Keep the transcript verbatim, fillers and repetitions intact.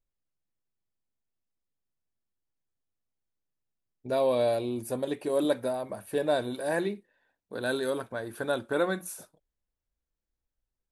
ده هو الزمالك يقول لك ده مقفنا للاهلي، والاهلي يقول لك مقفنا البيراميدز.